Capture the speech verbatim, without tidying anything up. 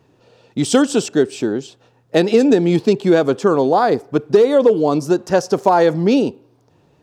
You search the Scriptures, and in them you think you have eternal life, but they are the ones that testify of me.